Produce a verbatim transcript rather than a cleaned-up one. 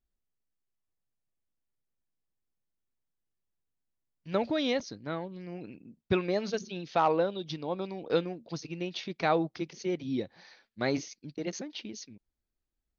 Não conheço, não, não- pelo menos assim, falando de nome, eu não, eu não consegui identificar o que que seria, mas interessantíssimo.